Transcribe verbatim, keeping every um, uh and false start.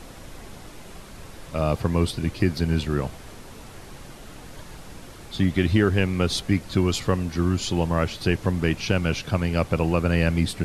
uh, for most of the kids in Israel. So you could hear him uh, speak to us from Jerusalem, or I should say from Beit Shemesh, coming up at eleven a m Eastern